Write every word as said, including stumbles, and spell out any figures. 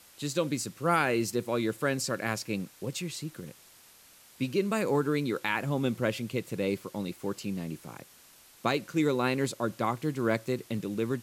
Just don't be surprised if all your friends start asking, what's your secret? Begin by ordering your at-home impression kit today for only fourteen ninety-five dollars. Byte Clear aligners are doctor-directed and delivered